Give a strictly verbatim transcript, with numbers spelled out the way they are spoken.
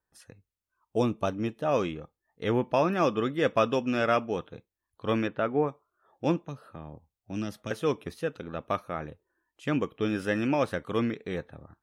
Он подметал ее и выполнял другие подобные работы. Кроме того, он пахал. У нас в поселке все тогда пахали, чем бы кто ни занимался, кроме этого.